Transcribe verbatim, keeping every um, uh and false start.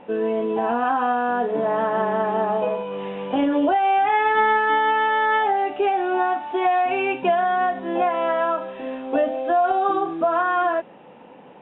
in our lives. And where can love take us now? We're so far.